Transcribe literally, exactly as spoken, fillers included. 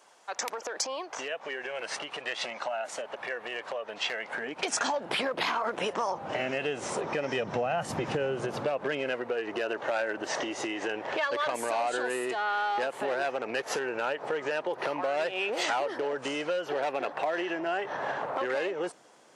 October thirteenth? Yep, we were doing a ski conditioning class at the Pure Vita Club in Cherry Creek. It's called Pure Power, people. And it is going to be a blast because it's about bringing everybody together prior to the ski season. Yeah, the a lot camaraderie. Of social stuff. Yep, we're having a mixer tonight, for example. Come party. by. Outdoor Divas. We're having a party tonight. You okay. ready? Let's